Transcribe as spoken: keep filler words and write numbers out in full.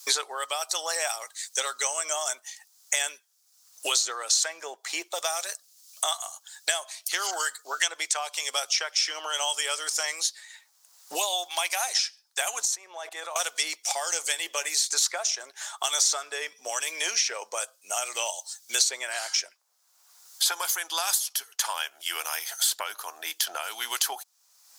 that we're about to lay out that are going on. And was there a single peep about it? Uh-uh. Now, here we're we're going to be talking about Chuck Schumer and all the other things. Well, my gosh, that would seem like it ought to be part of anybody's discussion on a Sunday morning news show, but not at all. Missing in action. So, my friend, last time you and I spoke on Need to Know, we were talking